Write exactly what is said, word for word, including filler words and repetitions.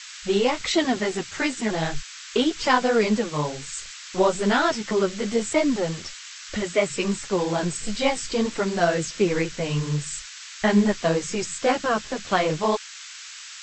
The action of As a Prisoner, Each Other Intervals, was an article of The Descendant, possessing school and suggestion from those fiery things, and that those who step up the play of all